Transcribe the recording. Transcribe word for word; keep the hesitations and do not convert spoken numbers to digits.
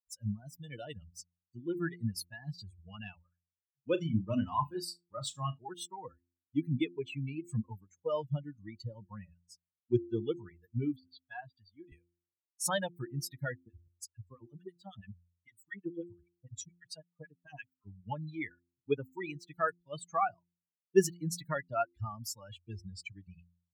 and last-minute items delivered in as fast as one hour. Whether you run an office, restaurant, or store, you can get what you need from over twelve hundred retail brands with delivery that moves as fast as you do. Sign up for Instacart Fitness, and for a limited time, get free delivery and two percent credit back for one year with a free Instacart Plus trial. Visit instacart dot com slash business to redeem.